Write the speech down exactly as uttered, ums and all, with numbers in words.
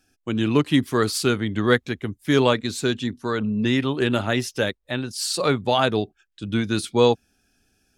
when you're looking for a serving director, can feel like you're searching for a needle in a haystack. And it's so vital to do this well.